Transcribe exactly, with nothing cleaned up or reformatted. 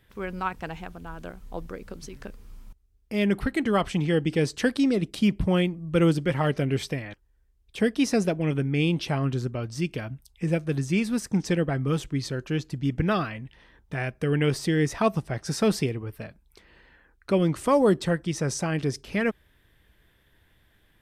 we're not going to have another outbreak of Zika. And a quick interruption here because Turkey made a key point, but it was a bit hard to understand. Turkey says that one of the main challenges about Zika is that the disease was considered by most researchers to be benign, that there were no serious health effects associated with it. Going forward, Turkey says scientists can't